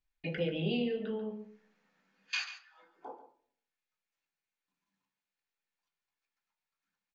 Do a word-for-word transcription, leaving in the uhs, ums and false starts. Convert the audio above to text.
Em período.